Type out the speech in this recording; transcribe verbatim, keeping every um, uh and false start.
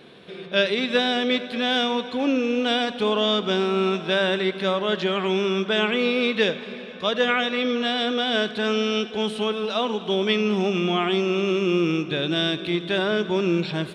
أإذا متنا وكنا ترابا ذلك رجع بعيد قد علمنا ما تنقص الأرض منهم وعندنا كتاب حفيظ.